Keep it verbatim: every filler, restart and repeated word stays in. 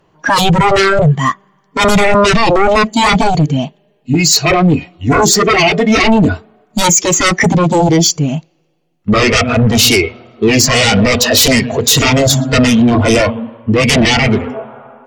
그 입으로 나오는 바 은혜를 엄마를 놀랍게 하게 이르되 이 사람이 요셉의 아들이 아니냐? 예수께서 그들에게 이르시되 너희가 반드시 의사야 너 자신을 고치라는 속담을 인용하여 내게 말하기를